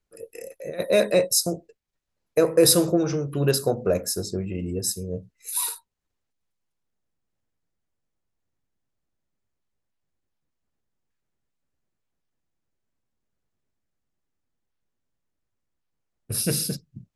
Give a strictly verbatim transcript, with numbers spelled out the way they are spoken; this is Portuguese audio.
É, é- é- são, é- é- são conjunturas complexas, eu diria assim, né?